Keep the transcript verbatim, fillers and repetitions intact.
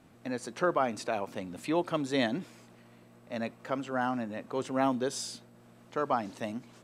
and it's a turbine style thing. The fuel comes in and it comes around and it goes around this turbine thing,